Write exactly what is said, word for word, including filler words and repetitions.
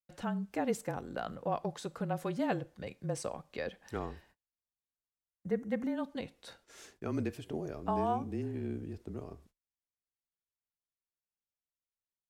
tankar i skallen och också kunna få hjälp med, med saker. Ja. Det, det blir något nytt. Ja, men det förstår jag. Ja. Det, det är ju jättebra.